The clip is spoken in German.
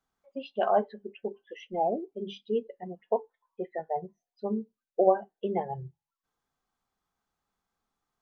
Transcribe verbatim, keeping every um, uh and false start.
Wenn sich der äußere Druck zu schnell, entsteht eine Druckdifferenz zum Ohrinneren.